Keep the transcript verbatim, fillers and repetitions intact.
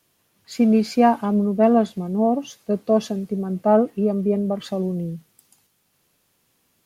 S'inicià amb novel·les menors de to sentimental i ambient barceloní.